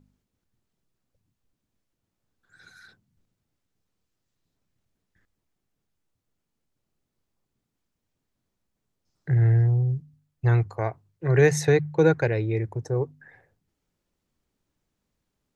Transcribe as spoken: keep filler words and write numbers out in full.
うーん。なんか、俺末っ子だから言えること